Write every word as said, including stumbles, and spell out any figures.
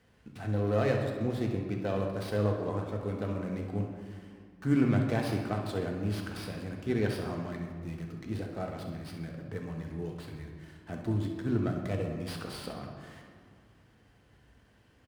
hänellä oli ajatus, että musiikin pitää olla tässä elokuvassa kuin tämmöinen niin kuin kylmä käsi katsojan niskassa. Ja siinä kirjassahan mainittiin, että kun isä Karras meni sinne demonin luokse, niin hän tunsi kylmän käden niskassaan.